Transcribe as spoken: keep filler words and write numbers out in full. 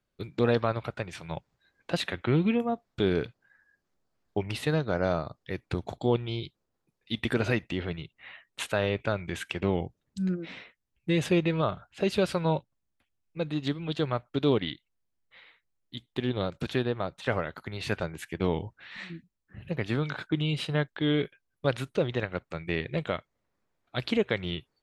うんドライバーの方にその、確か Google マップを見せながら、えっと、ここに行ってくださいっていうふうに伝えたんですけど、うん。で、それでまあ、最初はその、まあ、で、自分も一応マップ通り行ってるのは途中でまあ、ちらほら確認してたんですけど、うん。なんか自分が確認しなく、まあずっとは見てなかったんで、なんか明らかに